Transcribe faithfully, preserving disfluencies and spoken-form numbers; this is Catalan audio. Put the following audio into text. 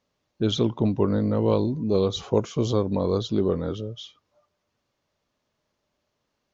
És el component naval de les Forces Armades libaneses.